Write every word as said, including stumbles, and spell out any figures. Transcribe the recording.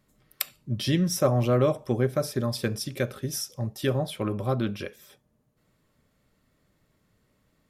Jim s'arrange alors pour effacer l'ancienne cicatrice en tirant sur le bras de Jeff.